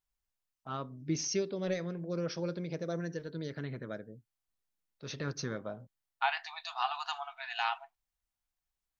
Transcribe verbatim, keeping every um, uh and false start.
আহ বিশ্বেও তোমার এমন বড় রসগোল্লা তুমি খেতে পারবে না যেটা তুমি এখানে খেতে পারবে। তো সেটা হচ্ছে ব্যাপার। আরে তুমি তো ভালো কথা মনে করে দিলে।